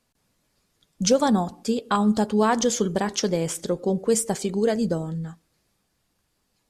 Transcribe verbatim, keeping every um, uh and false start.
Jovanotti ha un tatuaggio sul braccio destro con questa figura di donna.